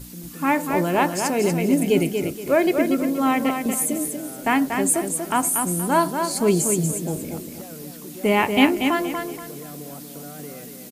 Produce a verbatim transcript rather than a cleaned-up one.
harf olarak söylemeniz gerekiyor. Böyle bir durumlarda isimden kasıt aslında soy isim oluyor. Der Empfang